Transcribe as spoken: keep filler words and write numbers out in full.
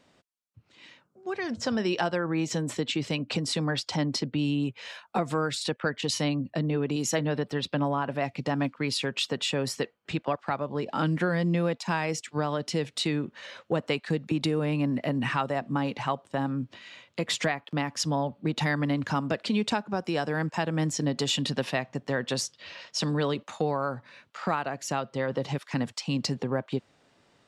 What are some of the other reasons that you think consumers tend to be averse to purchasing annuities? I know that there's been a lot of academic research that shows that people are probably under-annuitized relative to what they could be doing and, and how that might help them extract maximal retirement income. But can you talk about the other impediments in addition to the fact that there are just some really poor products out there that have kind of tainted the reputation?